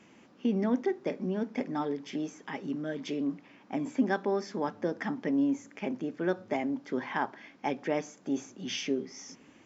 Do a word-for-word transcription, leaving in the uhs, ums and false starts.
He noted that new technologies are emerging and Singapore's water companies can develop them to help address these issues